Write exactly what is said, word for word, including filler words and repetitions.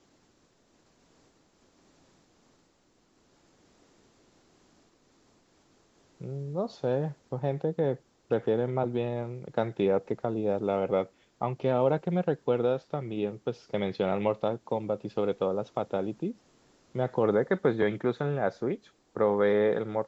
Mm, No sé, hay gente que prefiere más bien cantidad que calidad, la verdad. Aunque ahora que me recuerdas también, pues que mencionas Mortal Kombat y sobre todo las Fatalities, me acordé que pues yo incluso en la Switch probé el Mortal